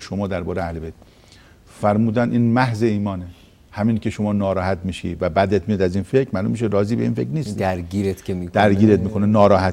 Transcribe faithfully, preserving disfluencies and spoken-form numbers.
شما درباره اهل بیت فرمودن این محض ایمانه. همین که شما ناراحت میشی و بدت میاد از این فکر، معلوم میشه راضی به این فکر نیست. درگیرت که میکنه درگیرت میکنه ناراحت